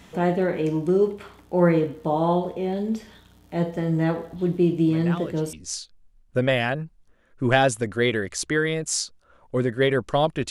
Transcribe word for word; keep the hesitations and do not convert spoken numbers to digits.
either a loop or a ball end, and then that would be the end that goes. The man who has the greater experience or the greater promptitude